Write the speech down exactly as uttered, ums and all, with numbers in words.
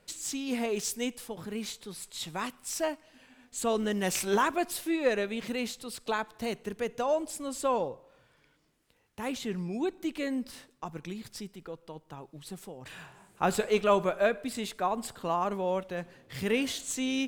Ziel heisst nicht, von Christus zu schwätzen, sondern ein Leben zu führen, wie Christus gelebt hat. Er betont es noch so. Das ist ermutigend, aber gleichzeitig auch total herausfordernd. Also ich glaube, etwas ist ganz klar geworden. Christsein